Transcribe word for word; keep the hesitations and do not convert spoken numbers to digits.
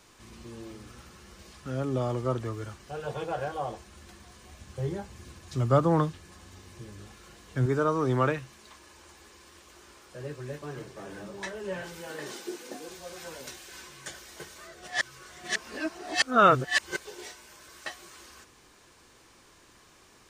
ਇਹ ਲਾਲ ਕਰ ਦਿਓ ਵੀਰਾ ਲਸਣ ਕਰ ਰਿਹਾ ਲਾਲ ਸਹੀ ਆ ਲੱਗਾ ਧੋਣ ਚੰਗੀ ਤਰ੍ਹਾਂ ਧੋਦੀ ਮਾੜੇ ਪਹਿਲੇ ਖੁੱਲੇ ਭਾਂਡੇ ਪਾ ਲੈ ਹਾਂ